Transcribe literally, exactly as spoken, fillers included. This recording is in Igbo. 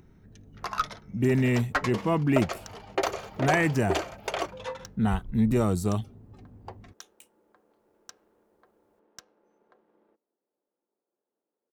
Benin Republic, Niger na ndị ọzọ.